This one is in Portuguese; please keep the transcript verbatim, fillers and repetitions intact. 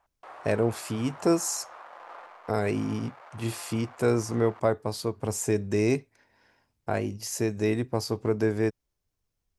Eram fitas, aí de fitas meu pai passou pra C D, aí de C D ele passou pra D V D.